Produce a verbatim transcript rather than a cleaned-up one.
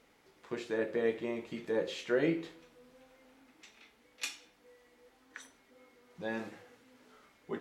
Push that back in, keep that straight. Then